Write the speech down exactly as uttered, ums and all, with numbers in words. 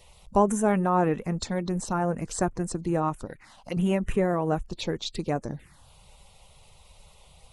Balthazar nodded and turned in silent acceptance of the offer, and he and Piero left the church together.